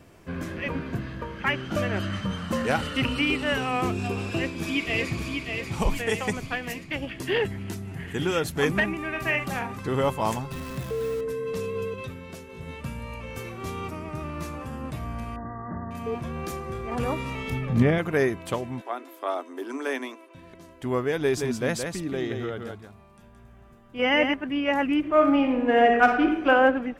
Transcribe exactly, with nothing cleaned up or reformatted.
vijftig minuten. Ja? Elise og Speed A, Speed A. Okay. Jeg står med tre mennesker. Det lyder spændende. Om fem minutter er klar. Du hører fra mig. Ja, hallo? Ja, goddag. Torben Brandt fra Mellemlanding. Du var ved at læse en lastbil af, hørte jeg. Ja, det er fordi, jeg har lige fået min øh, grafikplade, så vi